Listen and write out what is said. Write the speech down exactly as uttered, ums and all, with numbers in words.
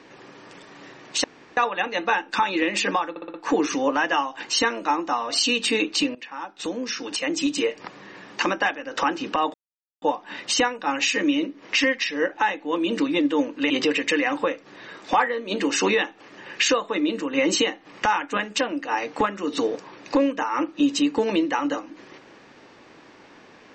下午两点半，抗议人士冒着酷暑来到香港岛西区警察总署前集结。他们代表的团体包括香港市民支持爱国民主运动，也就是支联会、华人民主书院、社会民主连线、大专政改关注组、工党以及公民党等。